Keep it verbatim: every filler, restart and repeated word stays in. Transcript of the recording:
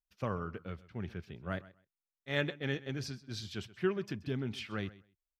third of twenty fifteen, right? And and, it, and this is this is just purely to demonstrate